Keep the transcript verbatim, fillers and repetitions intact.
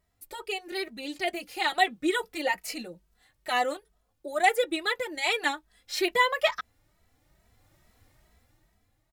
স্বাস্থ্য কেন্দ্রের বিলটা দেখে আমার বিরক্তি লাগছিল, কারণ ওরা যে বীমাটা নেয় না সেটা আমাকে